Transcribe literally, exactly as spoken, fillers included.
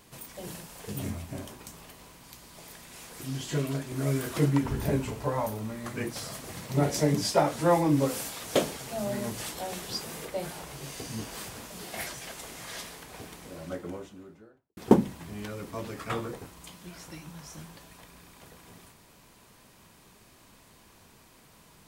Thank you. Thank you. I'm just going to let you know there could be a potential problem. I mean, it's, I'm not saying to stop drilling, but... No, I understand. Thank you. Uh, make a motion to adjourn. Any other public comment? At least they listened.